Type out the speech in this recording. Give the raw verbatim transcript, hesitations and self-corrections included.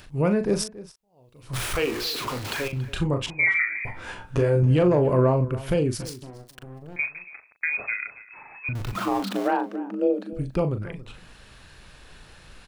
When it is the fault of a face to contain too much yellow, then yellow around the face is to cast red blood to predominate.